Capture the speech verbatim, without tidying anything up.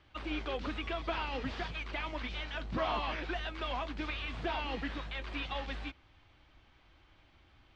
Ego, cause he can bow. We shut it down when we enter bro. Let him know how we do it in South. We took M C overseas.